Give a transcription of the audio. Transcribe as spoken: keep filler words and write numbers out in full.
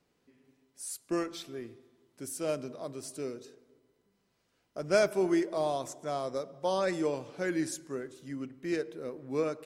spiritually discerned and understood. And therefore we ask now that by your Holy Spirit you would be at work